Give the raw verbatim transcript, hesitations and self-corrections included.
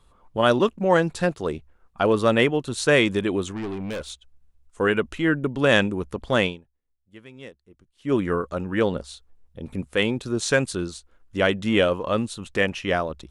When I looked more intently, I was unable to say that it was really mist, for it appeared to blend with the plain, giving it a peculiar unrealness, and conveying to the senses the idea of unsubstantiality.